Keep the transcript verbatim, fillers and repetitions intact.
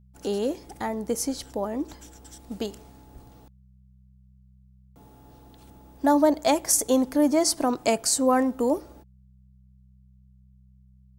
A and this is point B. Now when x increases from x one to